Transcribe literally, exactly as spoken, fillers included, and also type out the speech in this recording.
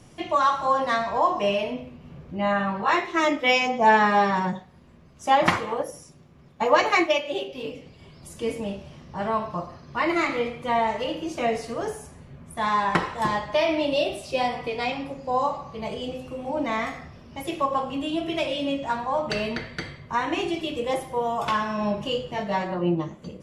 po ako ng oven ng one hundred uh, Celsius, ay one hundred eighty, excuse me, wrong po, one hundred eighty Celsius sa uh, ten minutes. Yan, tinayin ko po, pinainit ko muna. Kasi po, pag hindi nyo pinainit ang oven, uh, medyo titigas po ang cake na gagawin natin.